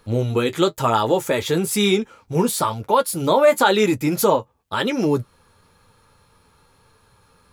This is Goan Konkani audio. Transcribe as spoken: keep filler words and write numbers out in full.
मुंबयंतलो थळावो फॅशन सीन म्हूण सामकोच नवे चाली रितींचो आनी मोदी